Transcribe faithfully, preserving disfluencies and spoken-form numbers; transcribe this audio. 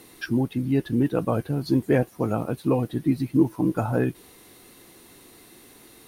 Motivierte Mitarbeiter sind wertvoller als Leute, die sich nur vom Gehalt